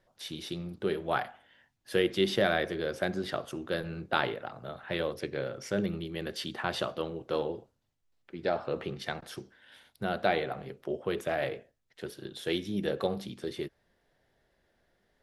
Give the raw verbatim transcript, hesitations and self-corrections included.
齐心对外。所以接下来这个三只小猪跟大野狼呢，还有这个森林里面的其他小动物都比较和平相处。那大野狼也不会再就是随意的攻击这些